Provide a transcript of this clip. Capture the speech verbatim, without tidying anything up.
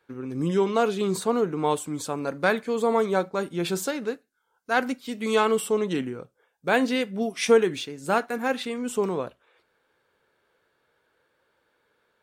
Milyonlarca insan öldü, masum insanlar. Belki o zaman yakla- yaşasaydık derdik ki dünyanın sonu geliyor. Bence bu şöyle bir şey. Zaten her şeyin bir sonu var.